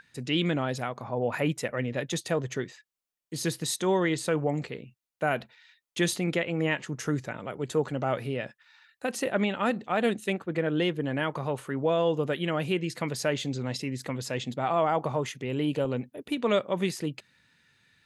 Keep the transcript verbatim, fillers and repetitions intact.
to demonize alcohol or hate it or any of that. Just tell the truth. It's just the story is so wonky that just in getting the actual truth out, like we're talking about here, that's it. I mean, I I don't think we're going to live in an alcohol-free world, or that, you know, I hear these conversations and I see these conversations about, oh, alcohol should be illegal. And people are obviously